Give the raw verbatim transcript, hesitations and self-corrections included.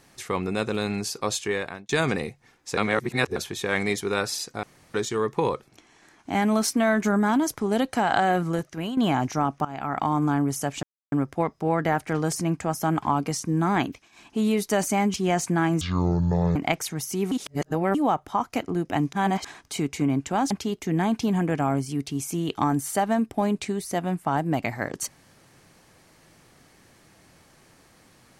from the Netherlands, Austria and Germany. So thanks for sharing these with us. Uh, what is your report? And listener Germanas Politica of Lithuania dropped by our online reception report board after listening to us on August ninth. He used a Sanji S nine oh nine X receiver, the Wariwa pocket loop antenna to tune into us to nineteen hundred hours U T C on seven point two seven five megahertz.